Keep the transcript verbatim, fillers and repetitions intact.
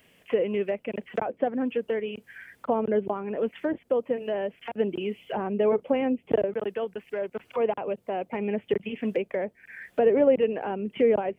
to Inuvik, and it's about seven hundred thirty kilometers long, and it was first built in the seventies. Um, there were plans to really build this road before that with uh, Prime Minister Diefenbaker, but it really didn't um, materialize